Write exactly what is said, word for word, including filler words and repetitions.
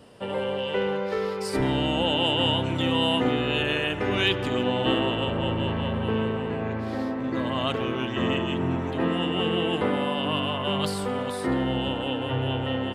성령의 물결 나를 인도하소서.